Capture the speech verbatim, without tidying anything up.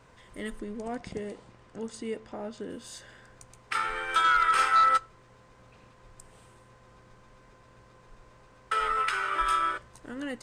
And if we watch it, we'll see it pauses. I'm gonna